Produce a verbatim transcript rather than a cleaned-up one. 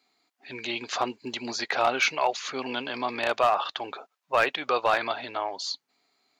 Hingegen fanden die musikalischen Aufführungen immer mehr Beachtung, weit über Weimar hinaus.